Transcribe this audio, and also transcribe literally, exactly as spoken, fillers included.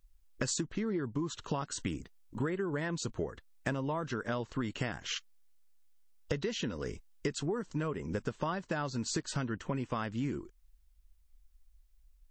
a superior boost clock speed, greater RAM support, and a larger L three cache. Additionally, it's worth noting that the five thousand six hundred twenty-five U